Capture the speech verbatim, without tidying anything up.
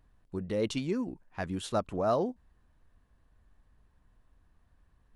Good day to you. Have you slept well?